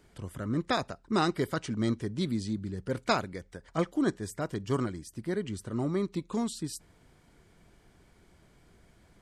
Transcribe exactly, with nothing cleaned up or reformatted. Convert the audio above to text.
frammentata, ma anche facilmente divisibile per target. Alcune testate giornalistiche registrano aumenti consistenti